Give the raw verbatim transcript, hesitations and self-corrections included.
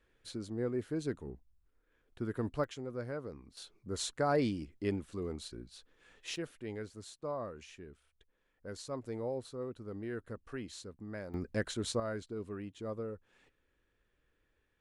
This is merely physical. To the complexion of the heavens, the sky influences, shifting as the stars shift, as something also to the mere caprice of men exercised over each other